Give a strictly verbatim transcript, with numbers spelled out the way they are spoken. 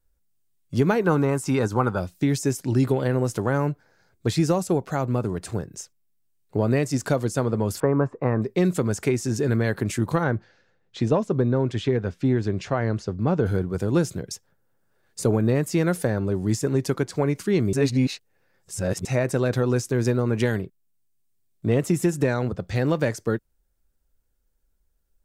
You might know Nancy as one of the fiercest legal analysts around, but she's also a proud mother of twins. While Nancy's covered some of the most famous and infamous cases in American true crime, she's also been known to share the fears and triumphs of motherhood with her listeners. So when Nancy and her family recently took a twenty-three and me, she had to let her listeners in on the journey. Nancy sits down with a panel of experts